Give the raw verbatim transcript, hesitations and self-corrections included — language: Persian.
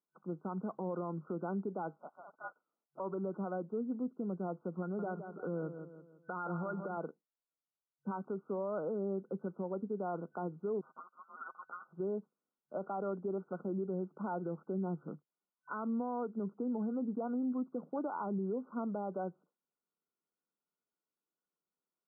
به سمت آرام شدن که دست قابل توجهی بود که متاسفانه در به هر حال در تحت شعاع اتفاقاتی که در غزه و قرار گرفت و خیلی بهش پرداخته نشد. اما نکته مهم دیگه این بود که خود علیوف هم بعد از